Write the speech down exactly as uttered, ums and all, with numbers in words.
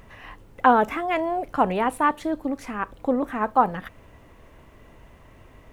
เอ่อถ้างั้นขออนุญาตทราบชื่อคุณลูกค้าคุณลูกค้าก่อนนะคะ